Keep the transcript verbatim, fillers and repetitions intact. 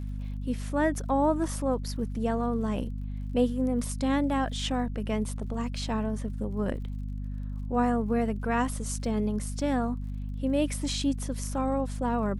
He floods all the slopes with yellow light, making them stand out sharp against the black shadows of the wood, while where the grass is standing still, he makes the sheets of sorrel flower